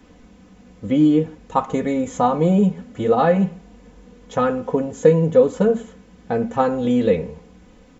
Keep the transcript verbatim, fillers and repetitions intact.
V Pakirisamy Pillai, Chan Khun Sing Joseph and Tan Lee Leng.